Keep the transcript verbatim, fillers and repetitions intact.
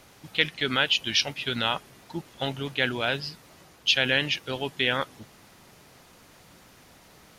Quelques matchs de championnat, coupe anglo-galloise, challenge européen ou.